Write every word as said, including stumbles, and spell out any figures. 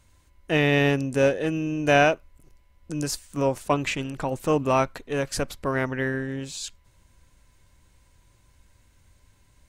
and uh, in that, in this little function called fillBlock, it accepts parameters